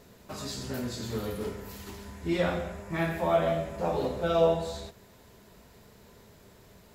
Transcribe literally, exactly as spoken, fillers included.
This is when this is really good. Here, hand fighting, double lapels.